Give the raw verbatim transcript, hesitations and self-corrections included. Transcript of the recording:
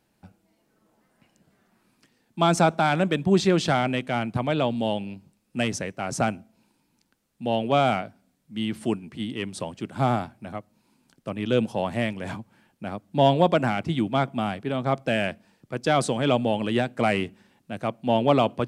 มารซาตานนั้นเป็นผู้เชี่ยวชาญในการทำให้เรามองในสายตาสั้นมองว่ามีฝุ่น พี เอ็ม สองจุดห้า นะครับตอนนี้เริ่มคอแห้งแล้วนะครับมองว่าปัญหาที่อยู่มากมายพี่น้องครับแต่พระเจ้าทรงให้เรามองระยะไกลนะครับมองว่าเราเผ